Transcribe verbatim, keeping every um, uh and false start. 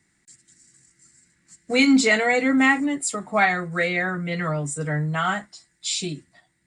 Wind generator magnets require rare minerals that are not cheap.